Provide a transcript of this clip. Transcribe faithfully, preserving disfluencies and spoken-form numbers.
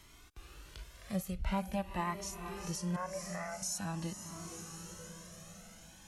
As they packed their bags, the tsunami sounded.